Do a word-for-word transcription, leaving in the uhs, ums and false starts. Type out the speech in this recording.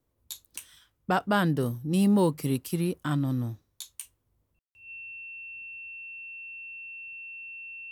Kpakpando n'ime okirikiri anụnụ.